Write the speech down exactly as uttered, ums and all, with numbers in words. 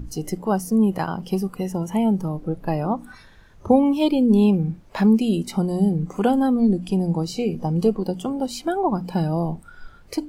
이제 듣고 왔습니다. 계속해서 사연 더 볼까요? 봉혜리님, 밤디, 저는 불안함을 느끼는 것이 남들보다 좀 더 심한 것 같아요. 특,